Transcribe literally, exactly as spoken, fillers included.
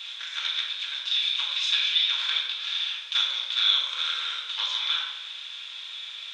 Donc il s'agit en fait d'un compteur euh, trois en un.